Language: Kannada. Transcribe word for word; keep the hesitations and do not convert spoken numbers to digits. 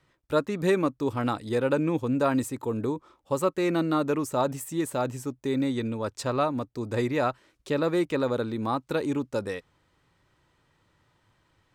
ಪ್ರತಿಭೆ ಮತ್ತು ಹಣ ಎರಡನ್ನೂ ಹೊಂದಾಣಿಸಿಕೊಂಡು ಹೊಸತೇನನ್ನಾದರೂ ಸಾಧಿಸಿಯೇ ಸಾಧಿಸುತ್ತೇನೆ ಎನ್ನುವ ಛಲ ಮತ್ತು ಧೈರ್ಯ ಕೆಲವೇ ಕೆಲವರಲ್ಲಿ ಮಾತ್ರ ಇರುತ್ತದೆ.